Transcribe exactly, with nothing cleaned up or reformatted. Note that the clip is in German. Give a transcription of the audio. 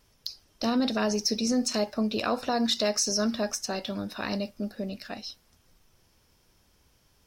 Damit war sie zu diesem Zeitpunkt die auflagenstärkste Sonntagszeitung im Vereinigten Königreich.